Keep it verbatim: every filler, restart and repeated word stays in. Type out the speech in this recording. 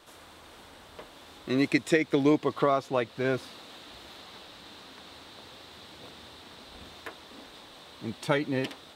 And you could take the loop across like this and tighten it